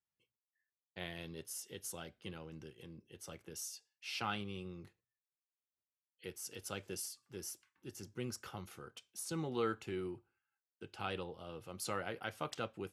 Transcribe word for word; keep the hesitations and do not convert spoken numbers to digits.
and it's it's like, you know, in the in it's like this shining, it's it's like this this it just brings comfort, similar to the title of, I'm sorry, I, I fucked up with